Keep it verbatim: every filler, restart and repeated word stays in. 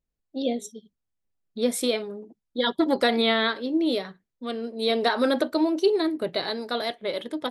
Iya sih. Iya sih emang. Ya aku bukannya ini ya, men ya nggak menutup kemungkinan godaan kalau L D R itu